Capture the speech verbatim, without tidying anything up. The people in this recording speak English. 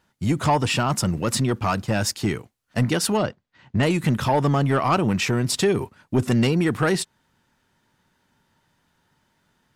You call the shots on what's in your podcast queue. And guess what? Now you can call them on your auto insurance too with the Name Your Price.